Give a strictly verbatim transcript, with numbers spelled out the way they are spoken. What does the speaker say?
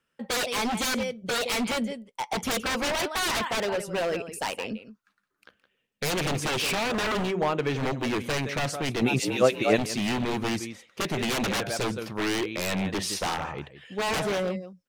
they, they ended, ended they, they ended, ended a takeover like that. I thought it was really, really exciting. exciting. Anakin says, Sean, knowing you WandaVision won't be your thing. Trust me, Denise, if you like the M C U movies, get to the end of episode three and decide. Will do.